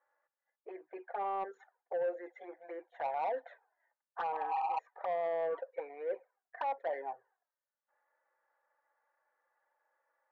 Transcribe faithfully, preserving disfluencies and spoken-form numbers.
it becomes positively charged and is called a cation.